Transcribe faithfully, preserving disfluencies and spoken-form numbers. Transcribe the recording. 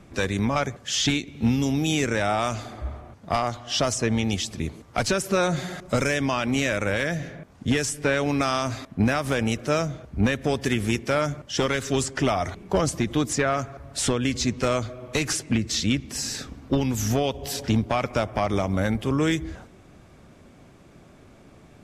mari și numirea a șase miniștri. Această remaniere este una neavenită, nepotrivită și o refuz clar. Constituția solicită explicit un vot din partea Parlamentului